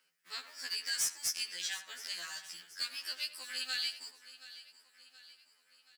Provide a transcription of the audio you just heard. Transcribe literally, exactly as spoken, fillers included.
बाबू हरिदास को उसकी दशा पर दया आती। कभी कभी कोड़ी वाले को